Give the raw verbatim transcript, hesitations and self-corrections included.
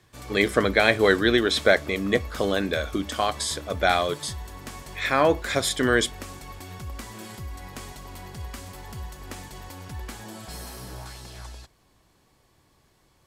From a guy who I really respect named Nick Kalenda, who talks about how customers